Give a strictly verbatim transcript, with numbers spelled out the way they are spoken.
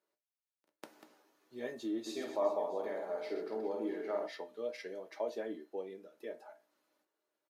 延吉新华广播电台是中国历史上首个使用朝鲜语播音的电台。